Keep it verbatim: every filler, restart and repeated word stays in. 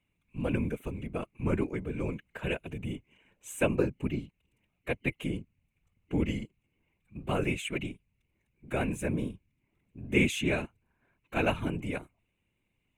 ꯃꯅꯨꯡꯗ ꯐꯪꯂꯤꯕ ꯃꯔꯨꯑꯣꯏꯕ ꯂꯣꯟ ꯈꯔ ꯑꯗꯨꯗꯤ ꯁꯝꯕꯜꯄꯨꯔꯤ, ꯀꯠꯇꯛꯀꯤ, ꯄꯨꯔꯤ, ꯕꯥꯂꯦꯁ꯭ꯋꯔꯤ, ꯒꯟꯖꯥꯃꯤ, ꯗꯦꯁꯤꯌꯥ, ꯀꯂꯥꯍꯟꯗꯤꯌꯥ꯫